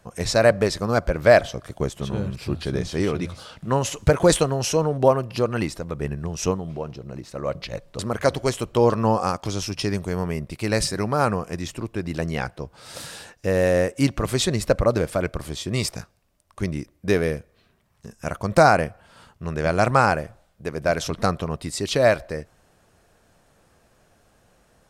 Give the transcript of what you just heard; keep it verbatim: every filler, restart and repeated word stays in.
E sarebbe secondo me perverso che questo certo, non succedesse. Io lo dico, non so, per questo non sono un buon giornalista, va bene, non sono un buon giornalista, lo accetto. Smarcato questo, torno a cosa succede in quei momenti, che l'essere umano è distrutto e dilaniato, eh, il professionista però deve fare il professionista, quindi deve raccontare, non deve allarmare, deve dare soltanto notizie certe.